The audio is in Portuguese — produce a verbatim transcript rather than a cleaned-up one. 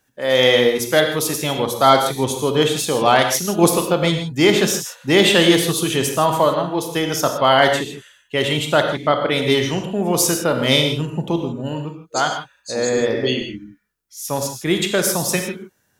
É, espero que vocês tenham gostado. Se gostou, deixa o seu like. Se não gostou também, deixa, deixa aí a sua sugestão. Fala, não gostei dessa parte, que a gente está aqui para aprender junto com você também, junto com todo mundo, tá? É, são críticas, são sempre